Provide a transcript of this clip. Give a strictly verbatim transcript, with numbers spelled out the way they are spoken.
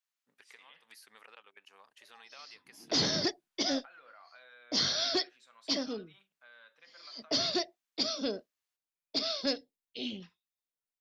Perché sì. Una volta ho visto mio fratello che gioca. Ci sono i dadi e che serve? Allora, eh, ci sono sei dadi, eh, tre per l'attacco.